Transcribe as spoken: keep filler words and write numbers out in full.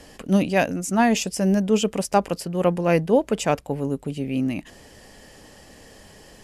Ну, я знаю, що це не дуже проста процедура була і до початку Великої війни.